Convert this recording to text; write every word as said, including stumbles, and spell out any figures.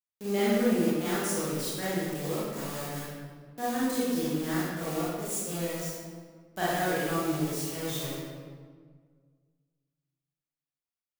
Remembering to counsel his friend Philip, however, the hunter did not go up the stairs, but hurried home with his treasure.